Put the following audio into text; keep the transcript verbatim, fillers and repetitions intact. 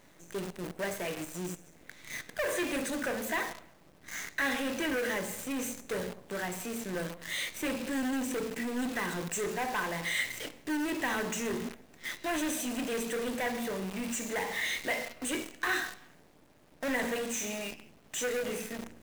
pourquoi ça existe. Quand c'est des trucs comme ça, arrêtez le raciste, le racisme. C'est puni, c'est puni par Dieu, pas par là. C'est puni par Dieu. Moi j'ai suivi des storytime sur YouTube là. Bah, je, ah, on a failli tuer, tirer dessus